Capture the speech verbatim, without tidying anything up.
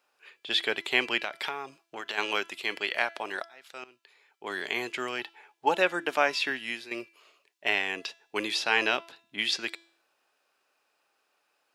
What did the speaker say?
Just go to Cambly dot com or download the Cambly app on your iPhone or your Android, whatever device you're using, and when you sign up, use the